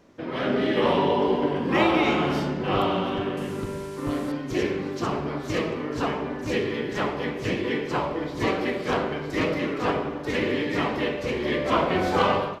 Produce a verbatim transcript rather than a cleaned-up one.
Tick-tock, tick-tock, tick-tock, tick-tock, tick-tock, tick-tock, tick-tock, tick-tock, tick-tock,